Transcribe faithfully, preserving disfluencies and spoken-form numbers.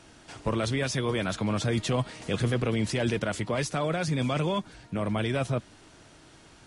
por las vías segovianas, como nos ha dicho el jefe provincial de tráfico. A esta hora, sin embargo, normalidad